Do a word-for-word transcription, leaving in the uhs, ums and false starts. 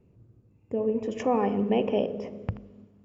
Going to try and make it.